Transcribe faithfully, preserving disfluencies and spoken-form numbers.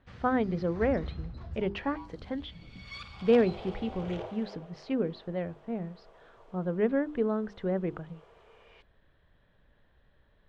Find is a rarity. It attracts attention. Very few people make use of the sewers for their affairs, while the river belongs to everybody.